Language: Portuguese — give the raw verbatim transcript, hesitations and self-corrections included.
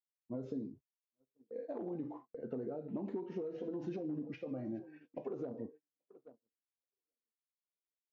Mas assim, é único, é, tá ligado? Não que outros jogadores também não sejam únicos também, né? Mas, por exemplo,